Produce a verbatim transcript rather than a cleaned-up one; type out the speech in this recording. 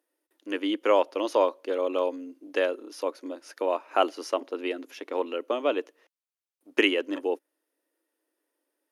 när vi pratar om saker eller om det saker som ska vara hälsosamt, att vi ändå försöker hålla det på en väldigt bred nivå.